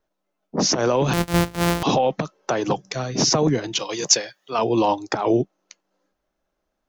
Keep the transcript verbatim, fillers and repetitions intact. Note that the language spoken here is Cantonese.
細佬喺河北第六街收養咗一隻流浪狗